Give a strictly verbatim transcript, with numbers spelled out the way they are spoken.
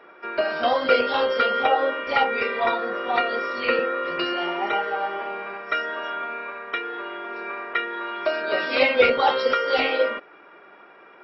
Holding on to hope that we won't fall asleep in class. You're hearing what you say.